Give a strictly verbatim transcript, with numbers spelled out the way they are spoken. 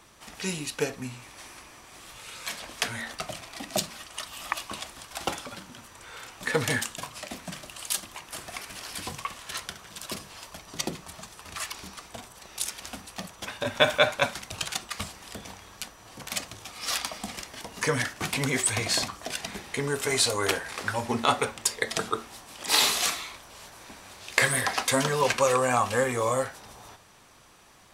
Please pet me. Come here. Come here. Come here. Give me your face. Give me your face over here. No, not up there. Come here. Turn your little butt around. There you are.